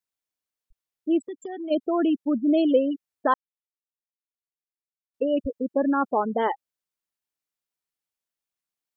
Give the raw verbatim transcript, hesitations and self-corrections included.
इस झरने धोड़ी पुज्जने लेई हेठ उतरना पौंदा है।